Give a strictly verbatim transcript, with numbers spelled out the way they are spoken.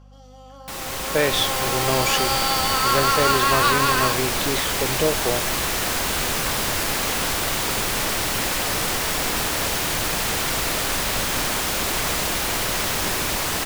Πες γνώση, δεν θέλεις μαζί μου να διοικήσεις τον τόπο?